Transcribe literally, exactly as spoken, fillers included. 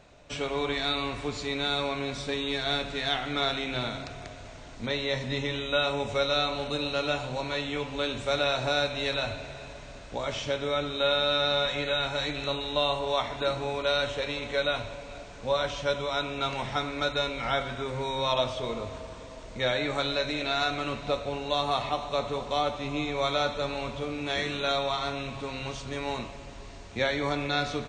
شرور أنفسنا ومن سيئات أعمالنا، من يهده الله فلا مضل له ومن يضلل فلا هادي له، وأشهد أن لا إله إلا الله وحده لا شريك له، وأشهد أن محمدًا عبده ورسوله. يا أيها الذين آمنوا اتقوا الله حق تقاته ولا تموتن إلا وأنتم مسلمون. يا أيها الناس